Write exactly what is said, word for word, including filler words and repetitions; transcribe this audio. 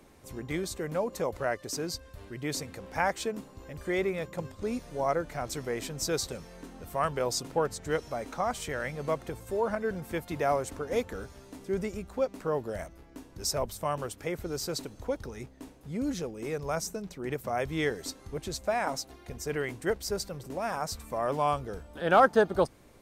with reduced or no-till practices, reducing compaction, and creating a complete water conservation system. The Farm Bill supports D R I P by cost sharing of up to four hundred fifty dollars per acre through the EQIP program. This helps farmers pay for the system quickly, usually in less than three to five years, which is fast considering D R I P systems last far longer. In our typical